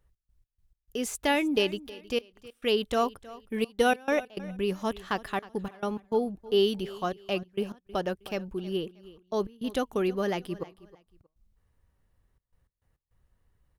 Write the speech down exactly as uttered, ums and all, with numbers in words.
Eastern dedicated ফ্ৰেইটক ৰিডৰৰ এক বৃহৎ শাখাৰ শুভাৰম্ভও এই দিশত এক বৃহৎ পদক্ষেপ বুলিয়েই অভিহিত কৰিব লাগিব।